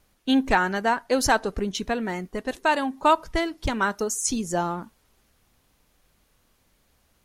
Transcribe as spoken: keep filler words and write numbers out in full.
In Canada è usato principalmente per fare un cocktail chiamato Caesar.